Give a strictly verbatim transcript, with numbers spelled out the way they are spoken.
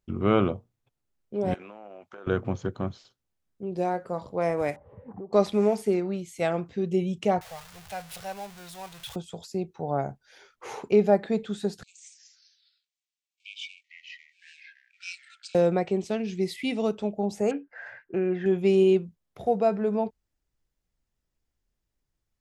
Voilà. Ouais, Maintenant, on paie les conséquences. d'accord, ouais, ouais. Donc en ce moment, c'est oui, c'est un peu délicat, quoi. Donc tu as vraiment besoin de te ressourcer pour euh, pff, évacuer tout ce stress. Euh, Mackenson, je vais suivre ton conseil et je vais probablement